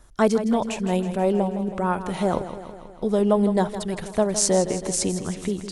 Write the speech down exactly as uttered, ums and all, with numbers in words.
I did not remain very long on the brow of the hill, although long enough to make a thorough survey of the scene at my feet.